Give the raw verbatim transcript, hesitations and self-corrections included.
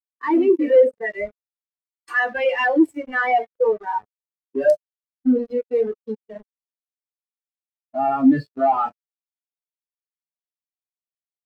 I think it is better. Uh, but at least now I have cool Rock. Yep. Who's your favorite teacher? Uh, Miss Rock.